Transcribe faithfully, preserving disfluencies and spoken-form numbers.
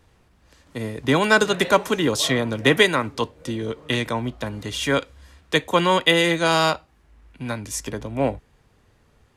えー、レオナルド・ディカプリオ主演のレベナントっていう映画を見たんです。で、この映画なんですけれども、